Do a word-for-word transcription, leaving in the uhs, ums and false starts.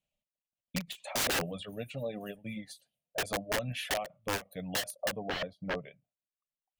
Each title was originally released as a one-shot book unless otherwise noted.